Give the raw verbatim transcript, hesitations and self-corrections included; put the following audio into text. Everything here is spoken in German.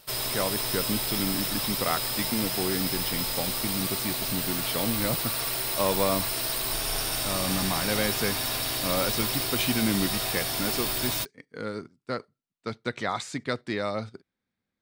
glaube ich, gehört nicht zu den üblichen Praktiken, obwohl in den James Bond Filmen passiert das natürlich schon, ja. Aber äh, normalerweise, äh, also es gibt verschiedene Möglichkeiten. Also das, äh, der, der, der Klassiker, der